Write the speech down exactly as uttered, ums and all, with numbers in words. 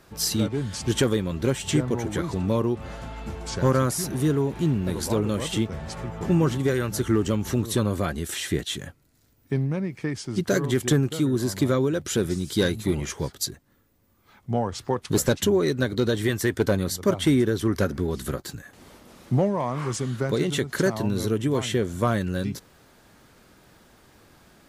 życiowej mądrości, poczucia humoru oraz wielu innych zdolności umożliwiających ludziom funkcjonowanie w świecie. I tak dziewczynki uzyskiwały lepsze wyniki I Q niż chłopcy. Wystarczyło jednak dodać więcej pytań o sporcie i rezultat był odwrotny. Pojęcie kretyn zrodziło się w Vineland